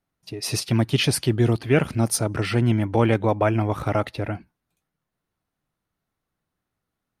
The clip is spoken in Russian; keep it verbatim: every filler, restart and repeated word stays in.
систематически берут верх над соображениями более глобального характера.